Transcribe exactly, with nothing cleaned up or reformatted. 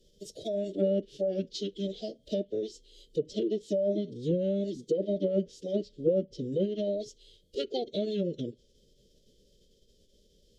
cornbread, fried chicken, hot peppers, potato salad, yams, deviled eggs, sliced red tomatoes, pickled onion, and